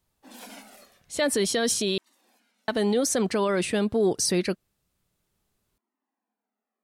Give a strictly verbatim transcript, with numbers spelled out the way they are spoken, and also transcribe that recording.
下则消息 ，Gavin Newsom 周二宣布，随着